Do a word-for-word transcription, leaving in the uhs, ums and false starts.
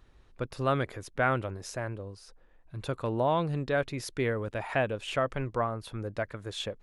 But Telemachus bound on his sandals, and took a long and doughty spear with a head of sharpened bronze from the deck of the ship.